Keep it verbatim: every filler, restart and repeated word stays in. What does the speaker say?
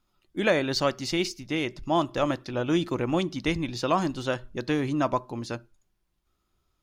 Üleeile saatis Eesti Teed Maanteeametile lõigu remondi tehnilise lahenduse ja töö hinnapakkumise.